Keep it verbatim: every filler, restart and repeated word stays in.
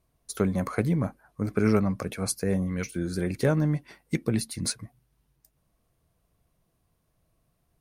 столь необходима в напряженном противостоянии между израильтянами и палестинцами.